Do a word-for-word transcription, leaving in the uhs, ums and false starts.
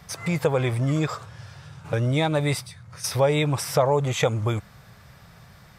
Воспитывали в них ненависть к своим сородичам бывшим.